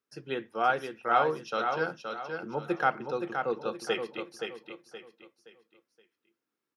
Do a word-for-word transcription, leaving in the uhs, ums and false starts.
advised Frau Georgia to move the capital to Hilltop safety.